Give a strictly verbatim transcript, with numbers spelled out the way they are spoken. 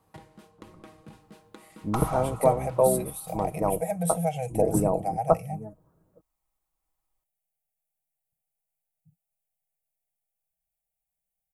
بيفهم كان بحب قوي الصيف الصراحة، يعني مش بحب الصيف عشان التلزيق والعرق يعني.